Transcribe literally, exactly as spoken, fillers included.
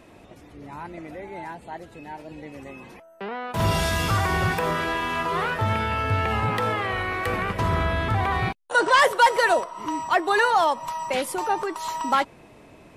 यहाँ नहीं मिलेगी, यहाँ सारी चुनारबंदी मिलेंगी। बकवास बंद करो और बोलो पैसों का कुछ बात।